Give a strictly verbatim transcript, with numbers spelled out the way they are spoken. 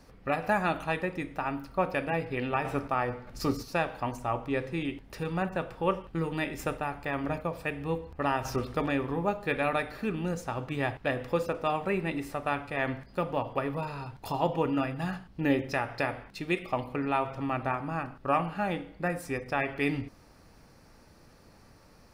และถ้าหากใครได้ติดตามก็จะได้เห็นไลฟ์สไตล์สุดแซ่บของสาวเปียที่เธอมักจะโพสต์ลงในอินสตาแกรมและก็เฟซบุ๊กล่าสุดก็ไม่รู้ว่าเกิดอะไรขึ้นเมื่อสาวเปียได้โพสต์สตอรี่ในอินสตาแกรมก็บอกไว้ว่าขอบ่นหน่อยนะเหนื่อยจัดจัดชีวิตของคนเราธรรมดามากร้องไห้ได้เสียใจเป็น